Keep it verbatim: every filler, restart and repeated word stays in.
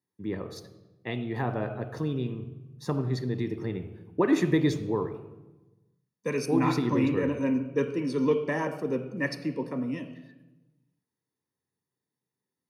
Be a host, and you have a, a cleaning someone who's going to do the cleaning. What is your biggest worry? That is not cleaned, and then that things will look bad for the next people coming in.